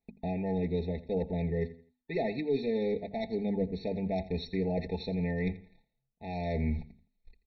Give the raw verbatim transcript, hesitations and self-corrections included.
Uh, normally goes by Philip Landgrave. But yeah, he was a, a faculty member at the Southern Baptist Theological Seminary. Um,